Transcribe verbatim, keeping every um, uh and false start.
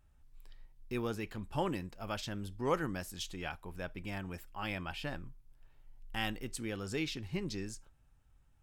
It was a component of Hashem's broader message to Yaakov that began with I am Hashem, and its realization hinges